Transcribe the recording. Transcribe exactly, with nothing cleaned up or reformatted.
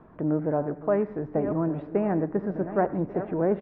to move it other places, that you understand that this is a threatening situation.